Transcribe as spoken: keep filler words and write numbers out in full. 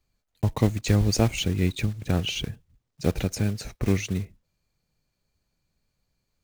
Oko widziało zawsze jej ciąg dalszy, zatracając w próżni.